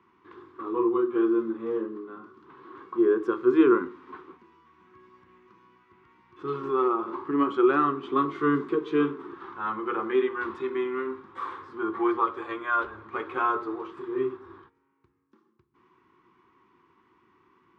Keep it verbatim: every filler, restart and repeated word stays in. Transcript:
A lot of work goes in here, and uh, yeah, that's our physio room. So this is uh, pretty much a lounge, lunchroom, kitchen. Um, we've got our meeting room, team meeting room. This is where the boys like to hang out and play cards or watch T V.